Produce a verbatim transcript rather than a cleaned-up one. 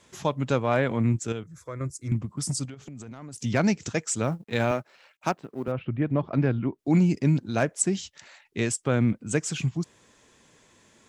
sofort mit dabei und äh, wir freuen uns, ihn begrüßen zu dürfen. Sein Name ist Yannick Drechsler. Er hat oder studiert noch an der Uni in Leipzig. Er ist beim Sächsischen Fußball